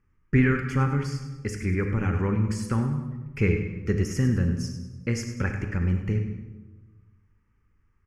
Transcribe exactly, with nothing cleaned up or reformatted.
Peter Travers escribió para Rolling Stone que The Descendants es prácticamente